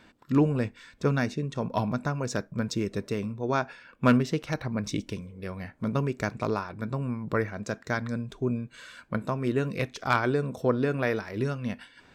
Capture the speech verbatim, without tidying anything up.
รุ่งเลยเจ้านายชื่นชมออกมาตั้งบริษัทบัญชีจะเจ๊งเพราะว่ามันไม่ใช่แค่ทำบัญชีเก่งอย่างเดียวไงมันต้องมีการตลาดมันต้องบริหารจัดการเงินทุนมันต้องมีเรื่อง เอช อาร์ เรื่องคนเรื่องหลายๆเรื่องเนี่ย